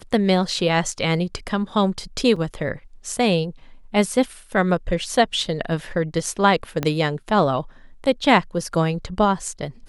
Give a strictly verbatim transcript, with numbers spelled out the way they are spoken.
the meal, she asked Annie to come home to tea with her, saying, as if from a perception of her dislike for the young fellow, that Jack was going to Boston.